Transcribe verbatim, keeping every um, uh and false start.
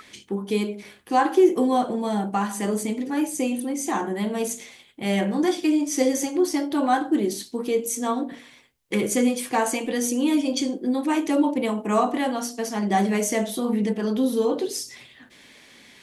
Porque, claro que uma, uma parcela sempre vai ser influenciada, né? Mas é, não deixa que a gente seja cem por cento tomado por isso, porque senão, é, se a gente ficar sempre assim, a gente não vai ter uma opinião própria, a nossa personalidade vai ser absorvida pela dos outros.